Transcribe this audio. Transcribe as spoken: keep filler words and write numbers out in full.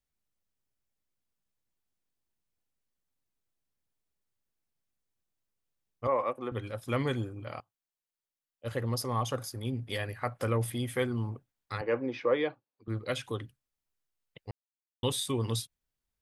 اه، اغلب الافلام ال- اخر مثلا عشر سنين، يعني حتى لو في فيلم عجبني شويه ما بيبقاش كله، نص ونص.